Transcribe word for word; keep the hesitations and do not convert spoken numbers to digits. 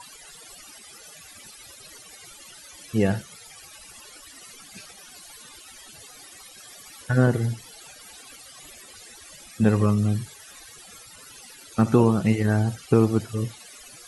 Iya. Bener. Bener banget. Nah tuh, iya, betul betul.